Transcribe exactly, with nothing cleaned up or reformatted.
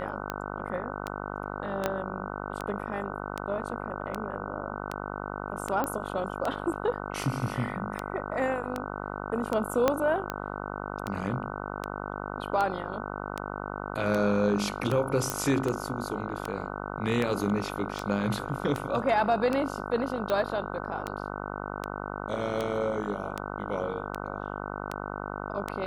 Ja, okay. Ähm, ich bin kein Deutscher, kein Engländer. Das war's doch schon, Spaß. ähm, bin ich Franzose? Nein. Spanier? Äh, ich glaube, das zählt dazu so ungefähr. Nee, also nicht wirklich, nein. Okay, aber bin ich, bin ich in Deutschland bekannt? Äh, ja, überall. Ja. Okay,